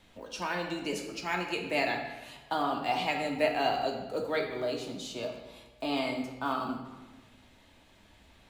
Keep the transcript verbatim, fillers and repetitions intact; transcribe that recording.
We're trying to do this. We're trying to get better um, at having be- a, a, a great relationship. And um,